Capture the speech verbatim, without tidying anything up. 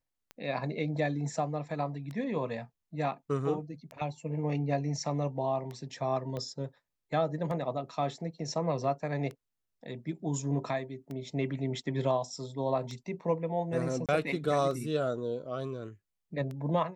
E, hani engelli insanlar falan da gidiyor ya oraya. Ya Hı hı. oradaki personelin o engelli insanlar bağırması, çağırması. Ya dedim hani adam karşındaki insanlar zaten hani e, bir uzvunu kaybetmiş, ne bileyim işte bir rahatsızlığı olan, ciddi problem olmayan Aha, insan zaten belki engelli gazi değil. yani aynen. Yani buna hani